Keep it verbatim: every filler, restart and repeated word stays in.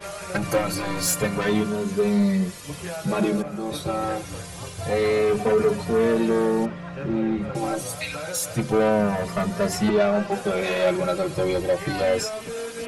Entonces tengo ahí unos de Mario Mendoza, eh, Pablo Coelho y más estilos tipo fantasía, un poco de algunas autobiografías.